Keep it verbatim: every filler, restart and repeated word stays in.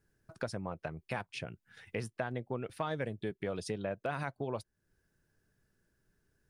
ratkaisemaan tämän caption. Ja sitten tämä niin kuin Fiverrin tyyppi oli silleen, että tämähän kuulostaa